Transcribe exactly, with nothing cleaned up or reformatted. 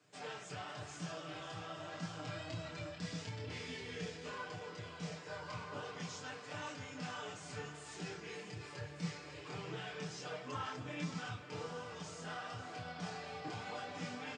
Planima